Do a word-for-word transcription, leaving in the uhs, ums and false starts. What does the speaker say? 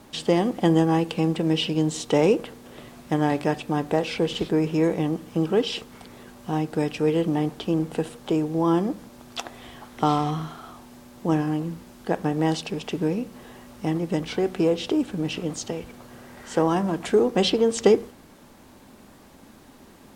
Then, and then I came to Michigan State, and I got my bachelor's degree here in English. I graduated in nineteen fifty-one uh, when I got my master's degree, and eventually a P H D from Michigan State. So I'm a true Michigan State